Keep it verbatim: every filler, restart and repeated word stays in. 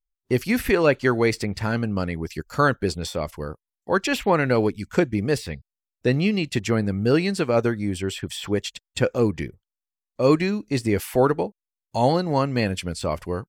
If you feel like you're wasting time and money with your current business software, or just want to know what you could be missing, then you need to join the millions of other users who've switched to Odoo. Odoo is the affordable, all-in-one management software